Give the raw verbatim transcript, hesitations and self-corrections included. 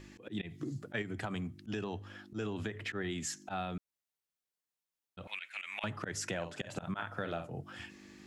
you know, overcoming little little victories um, on a kind of micro scale to get to that macro level.